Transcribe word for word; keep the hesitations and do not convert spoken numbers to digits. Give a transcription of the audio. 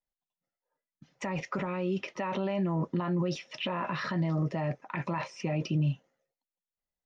Daeth gwraig darlun o lanweithdra a chanildeb a glasiaid i ni.